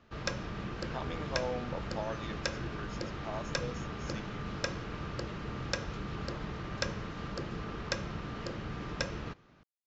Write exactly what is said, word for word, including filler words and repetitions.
Coming home, a party of troopers has passed us and singing.